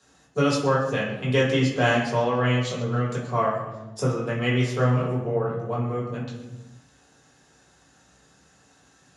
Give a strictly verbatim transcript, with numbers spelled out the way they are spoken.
Let us work then, and get these bags all arranged on the rim of the car, so that they may be thrown overboard in one movement.